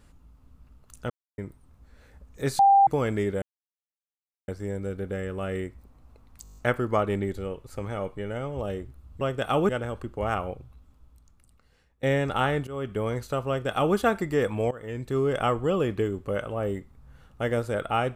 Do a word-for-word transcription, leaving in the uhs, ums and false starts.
I mean, it's point either. At the end of the day, like, everybody needs some help, you know, like like that. I would gotta help people out, and I enjoy doing stuff like that. I wish I could get more into it. I really do, but like like I said, I